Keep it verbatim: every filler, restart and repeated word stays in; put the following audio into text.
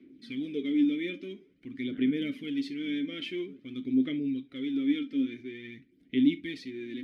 Segundo cabildo abierto, porque la primera fue el diecinueve de mayo, cuando convocamos un cabildo abierto desde el I P E S y desde el